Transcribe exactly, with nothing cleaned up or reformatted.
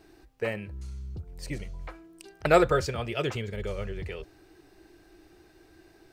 then, excuse me, another person on the other team is going to go under the kills.